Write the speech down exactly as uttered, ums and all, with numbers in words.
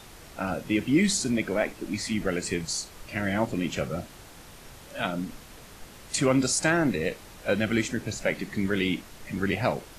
uh, the abuse and neglect that we see relatives carry out on each other, um, to understand it, an evolutionary perspective can really can really help.